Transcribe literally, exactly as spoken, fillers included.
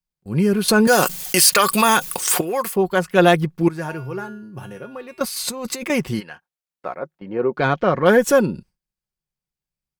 उनीहरूसँग स्टकमा फोर्ड फोकसका लागि पूर्जाहरू होलान् भनेर मैले त सोचेकै थिइनँ, तर तिनीहरू कहाँ त रहेछन्।